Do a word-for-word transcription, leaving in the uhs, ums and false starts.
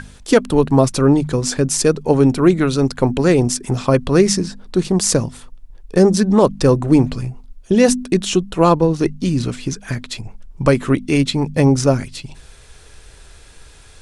kept what Master Nichols had said of intriguers and complaints in high places to himself, and did not tell Gwynplaine, lest it should trouble the ease of his acting by creating anxiety.